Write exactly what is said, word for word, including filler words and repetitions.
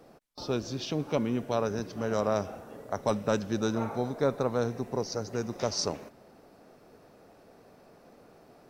Só existe um caminho para a gente melhorar a qualidade de vida de um povo, que é através do processo da educação.